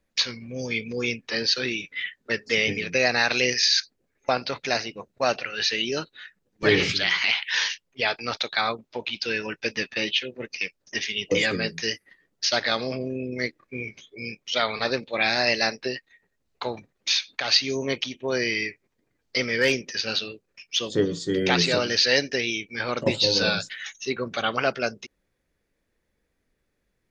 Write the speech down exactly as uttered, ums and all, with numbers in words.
Son muy, muy intensos y pues de venir de Sí, ganarles cuántos clásicos, cuatro de seguidos, pues sí, o sea, sí, ya nos tocaba un poquito de golpes de pecho porque pues sí, definitivamente sacamos un, e- un- un- o sea, una temporada adelante con casi un equipo de eme veinte, o sea, son, sí, somos sí, casi son, adolescentes y mejor son dicho, o sea, jóvenes. si comparamos la plantilla